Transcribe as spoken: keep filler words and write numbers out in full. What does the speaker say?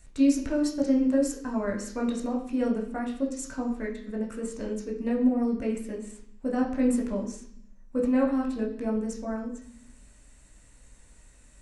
Do you suppose that in those hours one does not feel the frightful discomfort of an existence with no moral basis, without principles, with no outlook beyond this world?